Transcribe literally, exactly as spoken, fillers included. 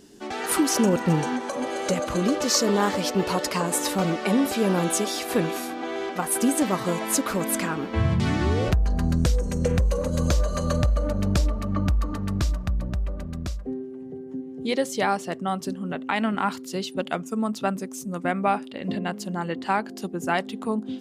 Fußnoten, der politische Nachrichtenpodcast von M vierundneunzig Komma fünf. Was diese Woche zu kurz kam. Jedes Jahr seit neunzehnhunderteinundachtzig wird am fünfundzwanzigsten November der Internationale Tag zur Beseitigung